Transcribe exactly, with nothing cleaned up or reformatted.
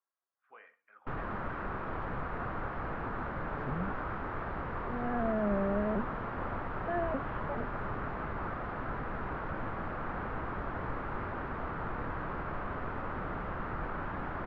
fue el